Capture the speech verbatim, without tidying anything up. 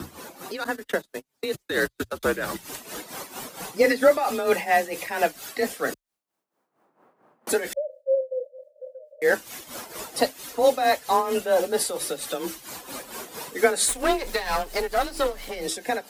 You don't have to trust me. See, it's there. It's just upside down. Yeah, this robot mode has a kind of different sort of here. T- pull back on the, the missile system. You're going to swing it down, and it's on this little hinge, so kind of